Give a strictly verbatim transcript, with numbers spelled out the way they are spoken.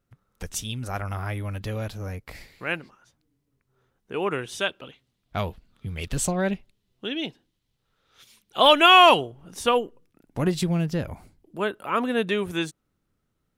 the teams. I don't know how you want to do it. Like randomize. The order is set, buddy. Oh, you made this already? What do you mean? Oh no! So what did you want to do? What I'm gonna do for this